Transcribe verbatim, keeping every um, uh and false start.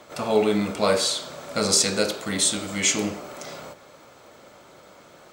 to hold it into place. As I said, that's pretty superficial.